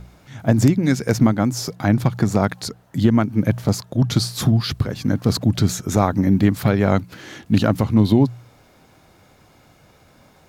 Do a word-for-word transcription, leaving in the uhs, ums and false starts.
Ein Segen ist erstmal ganz einfach gesagt, jemandem etwas Gutes zusprechen, etwas Gutes sagen. In dem Fall ja nicht einfach nur so